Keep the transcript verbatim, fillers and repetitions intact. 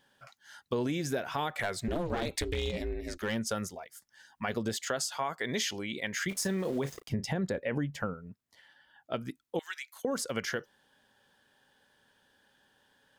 believes that Hawk has no right to be in his grandson's life. Michael distrusts Hawk initially and treats him with contempt at every turn. Of the over the course of a trip,